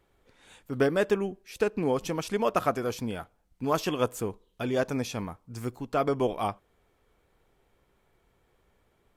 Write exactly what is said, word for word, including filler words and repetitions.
ובאמת אלו שתי תנועות שמשלימות אחת את השנייה. תנועה של רצו, עליית הנשמה, דבקותה בבוראה.